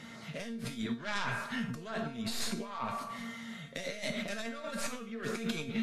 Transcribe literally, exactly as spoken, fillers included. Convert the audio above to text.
envy, wrath, gluttony, sloth. And I know what some of you are thinking.